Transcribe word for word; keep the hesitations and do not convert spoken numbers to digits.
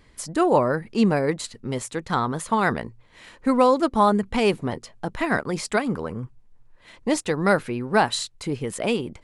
its door emerged Mister Thomas Harmon, who rolled upon the pavement, apparently strangling. Mister Murphy rushed to his aid.